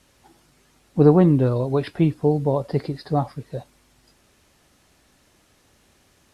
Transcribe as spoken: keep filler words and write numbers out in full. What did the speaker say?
With a window at which people bought tickets to Africa.